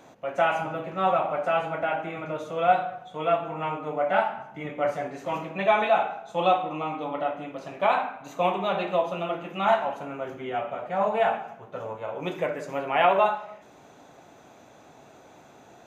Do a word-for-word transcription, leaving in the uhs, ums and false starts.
पचास मतलब कितना होगा, पचास बटा तीन मतलब सोलह, सोलह पूर्णांक दो बटा तीन परसेंट। डिस्काउंट कितने का मिला, सोलह पूर्णांक दो बटा तीन परसेंट का डिस्काउंट मिला। देखिए ऑप्शन नंबर कितना है, ऑप्शन नंबर बी आपका क्या हो गया, उत्तर हो गया। उम्मीद करते समझ में आया होगा।